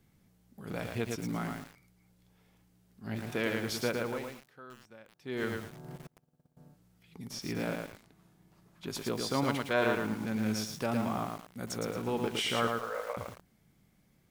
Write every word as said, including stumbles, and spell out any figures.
where that hits in my, right there, just that, that way it curves that too. If you can see that, just feels so much better than, than this Dunlop. That's a, a little bit sharper of